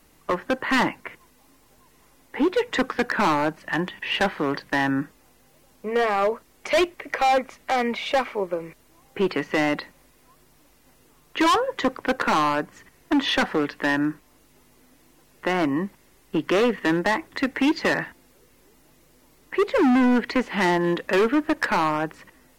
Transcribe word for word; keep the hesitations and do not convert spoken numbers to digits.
of the pack. Peter took the cards and shuffled them. Now, take the cards and shuffle them, Peter said. John took the cards and shuffled them. Then he gave them back to Peter. Peter moved his hand over the cards